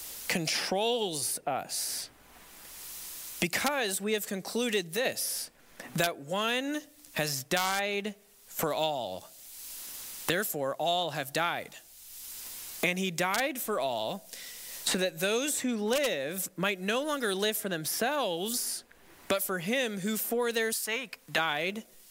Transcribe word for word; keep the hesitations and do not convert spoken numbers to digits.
controls us. Because we have concluded this, that one has died for all. Therefore, all have died. And he died for all, so that those who live might no longer live for themselves, but for him who for their sake died